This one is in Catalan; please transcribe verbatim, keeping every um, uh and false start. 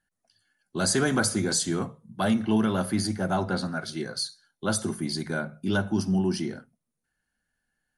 La seva investigació va incloure la física d'altes energies, l'astrofísica i la cosmologia.